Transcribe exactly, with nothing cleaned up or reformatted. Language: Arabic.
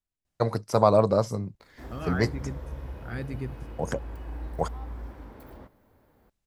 ممكن تسيبها على الارض اصلا اه، في عادي البيت. جدا، عادي جدا. وخ...